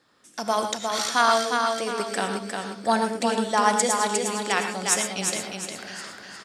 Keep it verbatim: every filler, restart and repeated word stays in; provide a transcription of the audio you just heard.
about about how they become one of the largest streaming platforms in India.